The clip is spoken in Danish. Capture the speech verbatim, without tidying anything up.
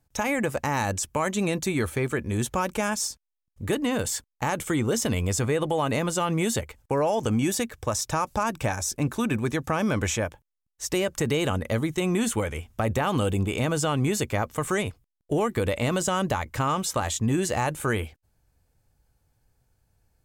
Tired of ads barging into your favorite news podcasts? Good news. Ad-free listening is available on Amazon Music for all the music plus top podcasts included with your Prime membership. Stay up to date on everything newsworthy by downloading the Amazon Music app for free or go to amazon.com slash news ad free.